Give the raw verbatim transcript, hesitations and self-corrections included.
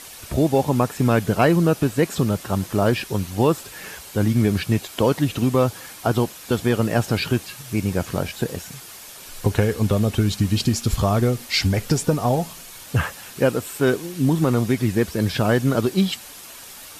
Pro Woche maximal dreihundert bis sechshundert Gramm Fleisch und Wurst. Da liegen wir im Schnitt deutlich drüber. Also das wäre ein erster Schritt, weniger Fleisch zu essen. Okay, und dann natürlich die wichtigste Frage. Schmeckt es denn auch? Ja, das äh, muss man dann wirklich selbst entscheiden. Also ich